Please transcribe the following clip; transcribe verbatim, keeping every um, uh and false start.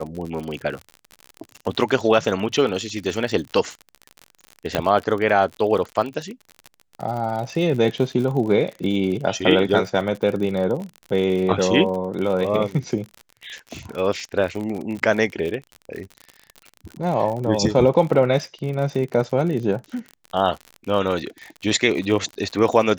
muy, muy, muy caro. Otro que jugué hace no mucho, que no sé si te suena, es el T O F, que se llamaba, creo que era Tower of Fantasy. Ah, sí, de hecho sí lo jugué y hasta ¿Sí? le alcancé a meter dinero, pero ¿Ah, sí? lo dejé, ah. sí. Ostras, un, un canecrer, ¿eh? Ahí. No, no, sí. solo compré una skin así casual y ya. Ah, no, no, yo, yo es que yo estuve jugando